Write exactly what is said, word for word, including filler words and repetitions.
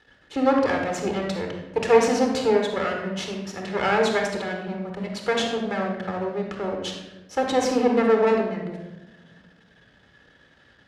She looked up as he entered. The traces of tears were on her cheeks, and her eyes rested on him with an expression of melancholy reproach, such as he had never read in it.